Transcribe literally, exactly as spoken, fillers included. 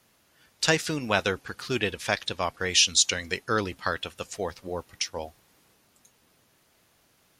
Typhoon weather precluded effective operations during the early part of the Fourth War Patrol.